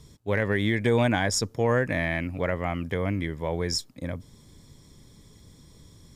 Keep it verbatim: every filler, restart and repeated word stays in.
whatever you're doing, I support, and whatever I'm doing, you've always, you know,